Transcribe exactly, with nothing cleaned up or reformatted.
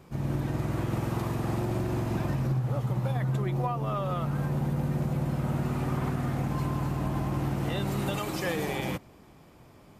Welcome back to Iguala in the noche.